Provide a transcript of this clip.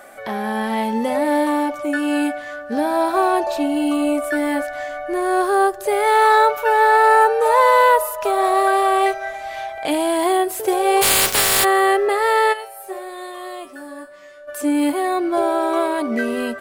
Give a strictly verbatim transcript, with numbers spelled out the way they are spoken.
I love thee, Lord Jesus. Look down from the sky and stay by my side till morning.